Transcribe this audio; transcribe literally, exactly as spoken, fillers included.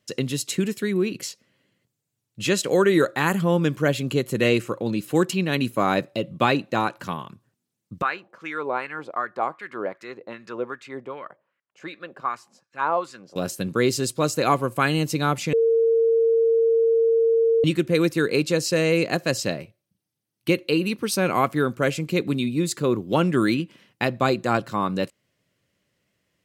in just two to three weeks. Just order your at-home impression kit today for only fourteen ninety-five at Byte dot com. Byte clear liners are doctor-directed and delivered to your door. Treatment costs thousands less than braces, plus they offer financing options. You could pay with your H S A, F S A. Get eighty percent off your impression kit when you use code WONDERY at Byte dot com. That's